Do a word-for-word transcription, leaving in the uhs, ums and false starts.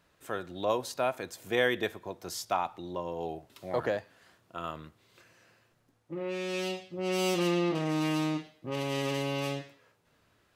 For low stuff, it's very difficult to stop low horn. Okay. Um,